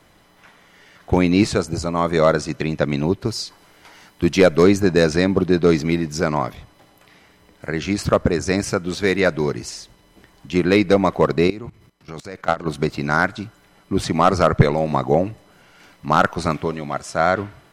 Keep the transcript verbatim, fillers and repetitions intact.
Com início às dezenove horas e trinta minutos, do dia dois de dezembro de dois mil e dezenove. Registro a presença dos vereadores Dirley Dama Cordeiro, José Carlos Bettinardi, Lucimar Zarpelon Magon, Marcos Antônio Marsaro,